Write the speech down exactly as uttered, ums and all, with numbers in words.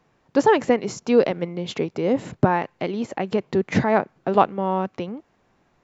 to some extent it's still administrative but at least I get to try out a lot more thing